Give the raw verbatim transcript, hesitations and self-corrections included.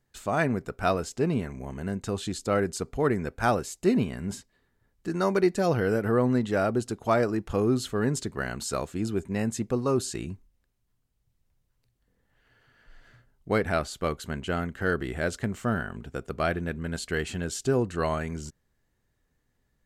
Fine with the Palestinian woman until she started supporting the Palestinians. Did nobody tell her that her only job is to quietly pose for Instagram selfies with Nancy Pelosi? White House spokesman John Kirby has confirmed that the Biden administration is still drawing